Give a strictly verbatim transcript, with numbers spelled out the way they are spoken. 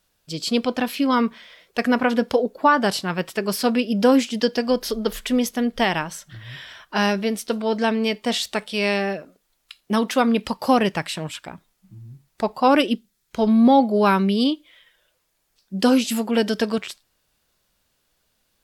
Nie potrafiłam tak naprawdę poukładać nawet tego sobie i dojść do tego, co, do, w czym jestem teraz. Mhm. E, więc to było dla mnie też takie... Nauczyła mnie pokory ta książka. Mhm. Pokory i pomogła mi dojść w ogóle do tego,